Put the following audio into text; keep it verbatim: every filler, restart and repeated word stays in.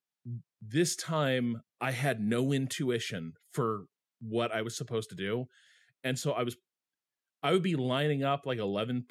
this time I had no intuition for what I was supposed to do. And so I was, I would be lining up like eleven